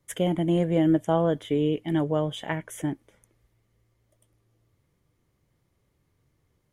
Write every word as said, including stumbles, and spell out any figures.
Scandinavian mythology in a Welsh accent.